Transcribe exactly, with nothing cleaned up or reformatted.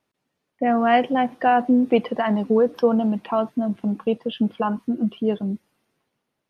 Der Wildlife Garden bietet eine Ruhezone mit Tausenden von britischen Pflanzen und Tieren.